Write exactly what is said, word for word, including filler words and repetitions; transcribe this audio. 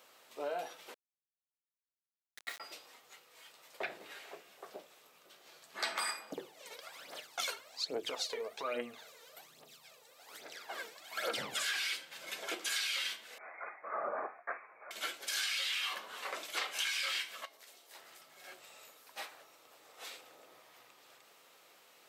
there. So adjusting the plane.